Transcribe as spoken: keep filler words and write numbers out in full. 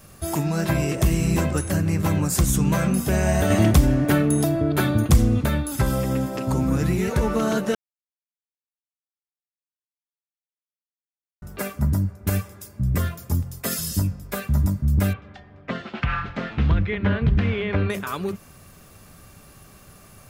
कुमारी आई बताने वा मस सुमन पे कुमारी ओबादा मगे नंग पीएम ने आमुद